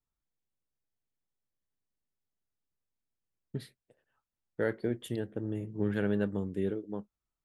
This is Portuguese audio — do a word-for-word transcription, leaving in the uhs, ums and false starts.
Pior que eu tinha também, algum juramento da bandeira, alguma